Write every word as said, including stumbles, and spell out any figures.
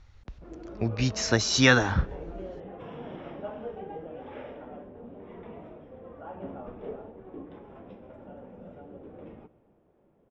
убить соседа